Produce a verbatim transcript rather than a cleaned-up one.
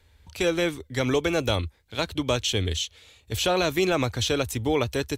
כלב, גם לא בן אדם, רק דובת שמש. אפשר להבין למה קשה לציבור לתת